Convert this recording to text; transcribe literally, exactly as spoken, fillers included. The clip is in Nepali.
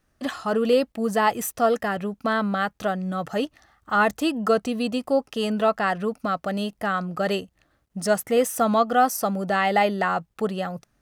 मन्दिरहरूले पूजास्थलका रूपमा मात्र नभई आर्थिक गतिविधिको केन्द्रका रूपमा पनि काम गरे, जसले समग्र समुदायलाई लाभ पुऱ्याउँथ्यो।